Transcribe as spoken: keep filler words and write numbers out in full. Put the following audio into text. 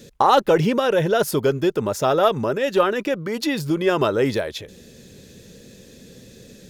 આ કઢીમાં રહેલા સુગંધિત મસાલા મને જાણે કે બીજી જ દુનિયામાં લઈ જાય છે.